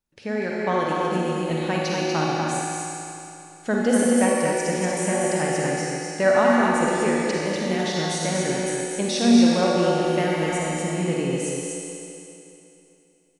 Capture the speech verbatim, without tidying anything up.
Superior quality cleaning and hygiene products. From disinfectants to hand sanitizers, their offerings adhere to international standards, ensuring the well-being of families and communities.